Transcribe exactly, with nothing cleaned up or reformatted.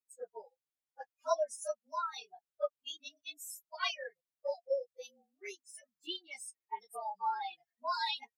triple, the colors sublime, the painting inspired, the whole thing reeks of genius, and it's all mine, mine,